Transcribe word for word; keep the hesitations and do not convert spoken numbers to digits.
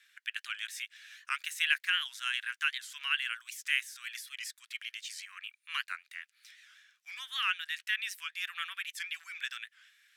per togliersi, anche se la causa in realtà del suo male era lui stesso e le sue discutibili decisioni. Ma tant'è. Un nuovo anno del tennis vuol dire una nuova edizione di Wimbledon.